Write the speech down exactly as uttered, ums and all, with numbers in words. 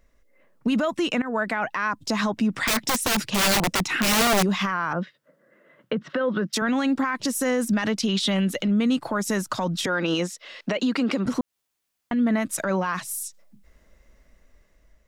We built the Inner Workout app to help you practice self-care with the time you have. It's filled with journaling practices, meditations, and mini courses called Journeys that you can complete in ten minutes or less.